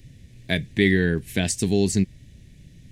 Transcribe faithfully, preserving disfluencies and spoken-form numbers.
at bigger festivals and